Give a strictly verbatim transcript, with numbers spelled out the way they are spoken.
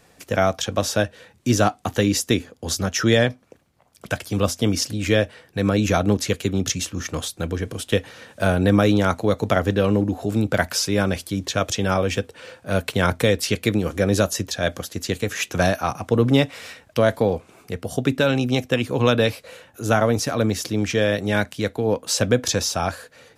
která třeba se i za ateisty označuje, tak tím vlastně myslí, že nemají žádnou církevní příslušnost nebo že prostě nemají nějakou jako pravidelnou duchovní praxi a nechtějí třeba přináležet k nějaké církevní organizaci, třeba prostě církev štve a, a podobně. To jako je pochopitelný v některých ohledech, zároveň si ale myslím, že nějaký jako sebepřesah